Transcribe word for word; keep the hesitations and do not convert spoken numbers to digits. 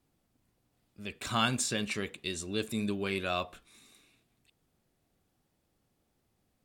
The concentric is lifting the weight up.